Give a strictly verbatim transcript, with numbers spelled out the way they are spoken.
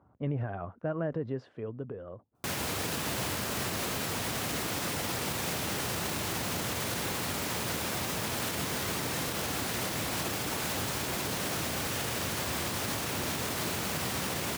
Anyhow, that letter just filled the bill.